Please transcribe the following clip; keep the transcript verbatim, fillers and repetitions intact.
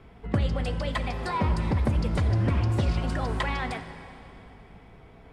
Wait when they waving that flag, I take it to the max and go round.